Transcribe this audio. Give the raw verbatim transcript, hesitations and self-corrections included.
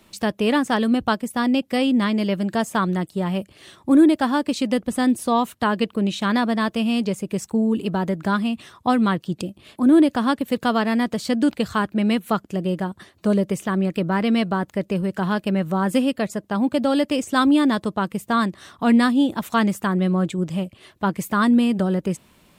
पिछले तेरह सालों में पाकिस्तान ने कई नाइन इलेवन का सामना किया है। उन्होंने कहा कि शिद्दत पसंद सॉफ्ट टारगेट को निशाना बनाते हैं, जैसे कि स्कूल, इबादत गाहें और मार्केटें। उन्होंने कहा कि फिरका वाराना तशद्दुद के खात्मे में वक्त लगेगा। दौलत इस्लामिया के बारे में बात करते हुए कहा कि मैं वाज़ेह कर सकता हूँ कि दौलत इस्लामिया ना तो पाकिस्तान और ना ही अफगानिस्तान में मौजूद है। पाकिस्तान में दौलत